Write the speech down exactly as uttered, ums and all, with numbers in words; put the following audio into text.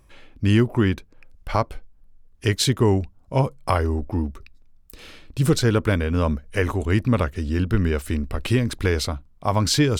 Neogrid, P A P, Exigo og I O Group. De fortæller blandt andet om algoritmer, der kan hjælpe med at finde parkeringspladser, avanceret